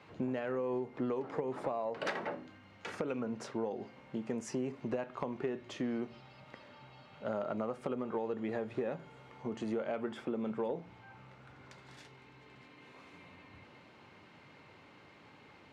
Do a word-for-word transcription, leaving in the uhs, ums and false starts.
narrow, low profile filament roll. You can see that compared to uh, another filament roll that we have here, which is your average filament roll.